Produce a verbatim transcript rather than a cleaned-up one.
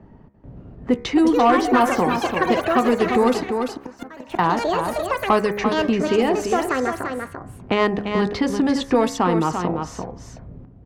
The two large muscles that cover the dorsal cat are the trapezius and latissimus dorsi muscles.